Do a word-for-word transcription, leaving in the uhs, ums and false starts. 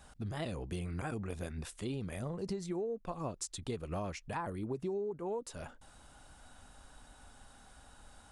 The male being nobler than the female, it is your part to give a large dowry with your daughter.